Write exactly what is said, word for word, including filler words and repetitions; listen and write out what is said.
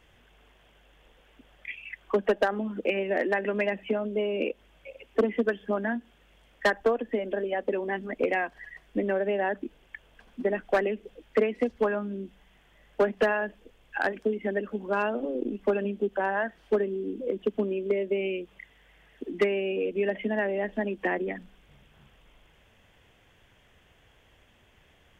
Constatamos eh, la, la aglomeración de trece personas, catorce en realidad, pero una era menor de edad, de las cuales trece fueron puestas a disposición del juzgado y fueron imputadas por el hecho punible de, de violación a la veda sanitaria.